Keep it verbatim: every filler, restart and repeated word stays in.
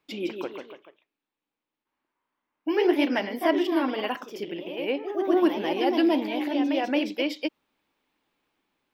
جيد الكل. ومن غير ما ننسى باش نعمل رقبتي بالكدا وثنايا دو مانيير خليها ما يبداش